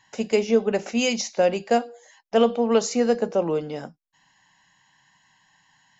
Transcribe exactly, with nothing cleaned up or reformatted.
Geografia històrica de la població de Catalunya.